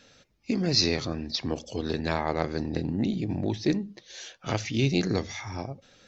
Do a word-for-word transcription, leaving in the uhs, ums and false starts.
Imaziɣen ttmuqqulen aɛraben-nni yemmuten ɣef yiri n lebḥer.